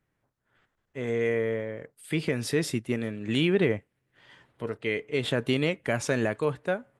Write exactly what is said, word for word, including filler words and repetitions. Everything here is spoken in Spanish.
Eh, fíjense si tienen libre, porque ella tiene casa en la costa